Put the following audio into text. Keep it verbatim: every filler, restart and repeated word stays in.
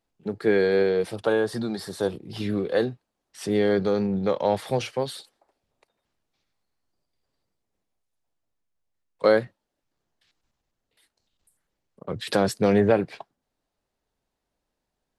Donc, heu, enfin, c'est pas Seydoux, mais c'est celle qui joue elle. C'est, heu, dans dans en France, je pense. Ouais. Oh putain, c'est dans les Alpes.